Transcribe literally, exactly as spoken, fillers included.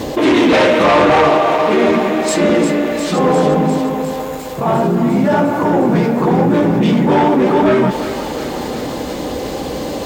Come, come, mi come, come